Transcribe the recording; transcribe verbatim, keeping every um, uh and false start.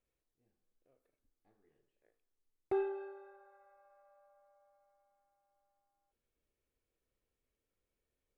Yeah. Okay. Every edge. All right.